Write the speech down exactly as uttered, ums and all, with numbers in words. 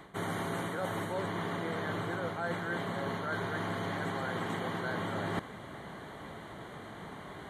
Get up as close as you can, get a hydrant, and try to bring the can line from that side.